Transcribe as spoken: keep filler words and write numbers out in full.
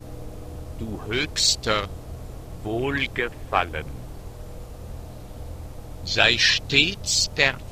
Du höchster Wohlgefallen. Sei stets der